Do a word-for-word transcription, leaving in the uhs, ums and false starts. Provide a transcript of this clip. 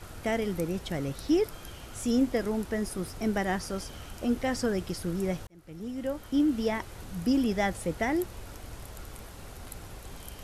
el derecho a elegir si interrumpen sus embarazos en caso de que su vida esté en peligro, inviabilidad fetal